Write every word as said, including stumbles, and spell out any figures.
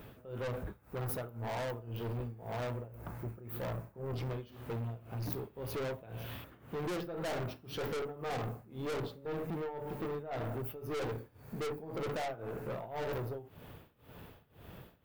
para lançar uma obra, gerir uma obra e por aí fora, com os meios que tenha ao seu alcance. Em vez de andarmos com o chapéu na mão e eles nem tinham a oportunidade de fazer, de contratar obras ou